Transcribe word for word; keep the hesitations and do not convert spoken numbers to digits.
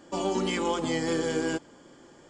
У него нет